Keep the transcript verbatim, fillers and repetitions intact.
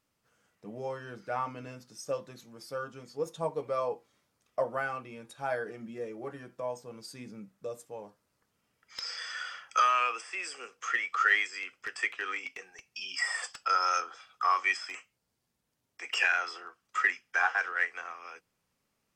the Warriors' dominance, the Celtics' resurgence. Let's talk about around the entire N B A. What are your thoughts on the season thus far? Uh, the season's been pretty crazy, particularly in the East. Uh, obviously, the Cavs are pretty bad right now. Uh,